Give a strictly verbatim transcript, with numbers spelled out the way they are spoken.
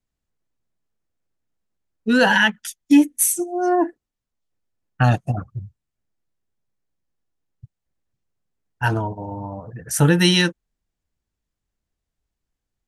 うわ、きつー。はいはい。あのーそれで言う、